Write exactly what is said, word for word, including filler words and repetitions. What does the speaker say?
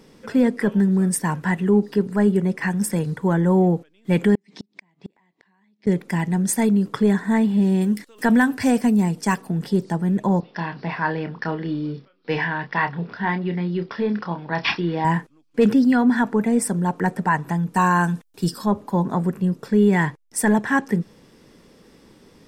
เคลียร์เกือบ หนึ่งหมื่นสามพัน ลูกเก็บไว้อยู่ในคลังแสงทั่วโลกและด้วยวิกฤตการที่อาจพาให้เกิดการนําใช้นิวเคลียร์ให้แฮงกําลังแพร่ขยายจากของเขตตะวันออกกลางไปหาแหลมเกาหลีไปหาการหุกคานอยู่ในยูเครนของรัสเซียเป็นที่ยอมรับบ่ได้สําหรับรัฐบาลต่างๆที่ครอบครองอาวุธนิวเคลียร์สารภาพถึง